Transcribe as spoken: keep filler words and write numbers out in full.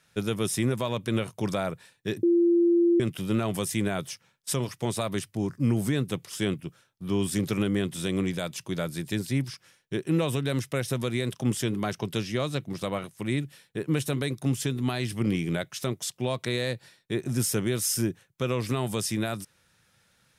da vacina. Vale a pena recordar que o cento de não vacinados são responsáveis por noventa por cento dos internamentos em unidades de cuidados intensivos. Nós olhamos para esta variante como sendo mais contagiosa, como estava a referir, mas também como sendo mais benigna. A questão que se coloca é de saber se, para os não vacinados,